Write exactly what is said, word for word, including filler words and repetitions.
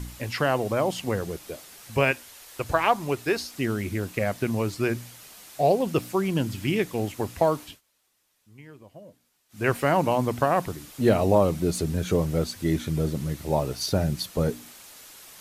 and traveled elsewhere with them. But the problem with this theory here, Captain, was that all of the Freemans' vehicles were parked near the home. They're found on the property. Yeah, a lot of this initial investigation doesn't make a lot of sense, but